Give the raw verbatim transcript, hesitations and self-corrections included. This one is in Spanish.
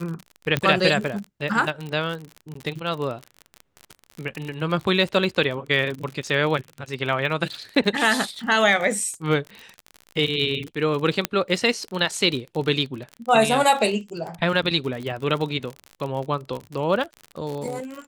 Pero espera, Cuando... espera, espera. Eh, da, da, tengo una duda. No, no me spoilees toda la historia porque, porque se ve bueno, así que la voy a anotar. Ah, bueno, pues. Eh, pero, por ejemplo, ¿esa es una serie o película? No, esa es una película. Es una película, ya, dura poquito. ¿Como cuánto? ¿Dos horas? O...